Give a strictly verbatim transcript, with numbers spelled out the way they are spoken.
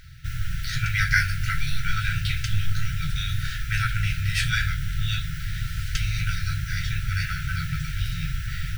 คือมันมีอาการตระหง่อด้วยเรื่องกินทุ่มครึ่งก็คือเมลาโทนินที่ช่วยแบบเพื่อที่ให้นอนหลับง่ายขึ้นเพราะได้นอนไม่หลับแล้วก็มี